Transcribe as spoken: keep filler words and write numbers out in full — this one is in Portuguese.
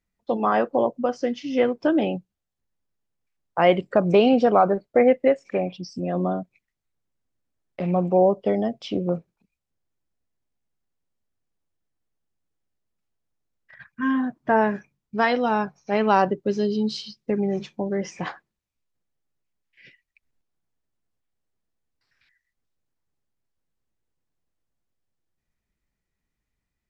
tomar, eu coloco bastante gelo também. Aí ele fica bem gelado, é super refrescante, assim, é uma, é uma boa alternativa. Ah, tá. Vai lá, vai lá, depois a gente termina de conversar.